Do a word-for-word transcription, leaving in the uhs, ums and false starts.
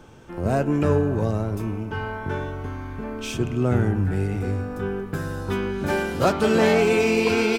that no one should learn me, but the lady